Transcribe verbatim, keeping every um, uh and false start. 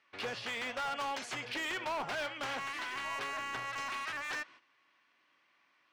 کشیدنم سیکی مهمه